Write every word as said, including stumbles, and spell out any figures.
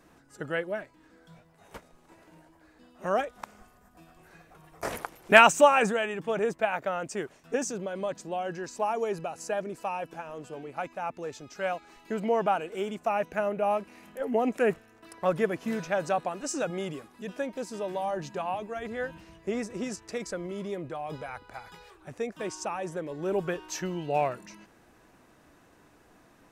It's a great way. All right. Now Sly's ready to put his pack on too. This is my much larger. Sly weighs about seventy-five pounds. When we hiked the Appalachian Trail, he was more about an eighty-five pound dog. And one thing I'll give a huge heads up on, this is a medium. You'd think this is a large dog right here. He's, he's takes a medium dog backpack. I think they size them a little bit too large.